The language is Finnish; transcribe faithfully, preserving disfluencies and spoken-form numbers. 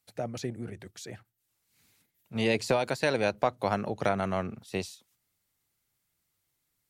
tämmöisiin yrityksiin. Niin eikö se ole aika selviä, että pakkohan Ukrainan on siis